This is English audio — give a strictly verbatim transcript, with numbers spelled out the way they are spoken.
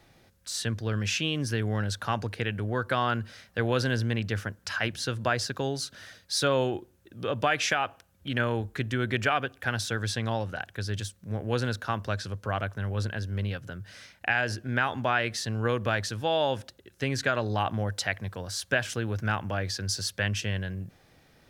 simpler machines. They weren't as complicated to work on. There wasn't as many different types of bicycles. So a bike shop, you know, could do a good job at kind of servicing all of that because it just wasn't as complex of a product and there wasn't as many of them. As mountain bikes and road bikes evolved, things got a lot more technical, especially with mountain bikes and suspension and